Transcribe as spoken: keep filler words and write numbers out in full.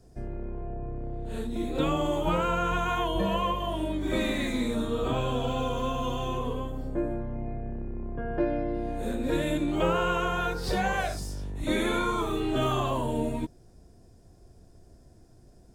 And you know I won't be alone. And in my chest, you know.